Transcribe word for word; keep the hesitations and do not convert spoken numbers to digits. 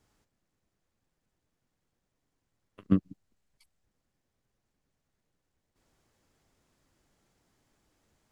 Hı.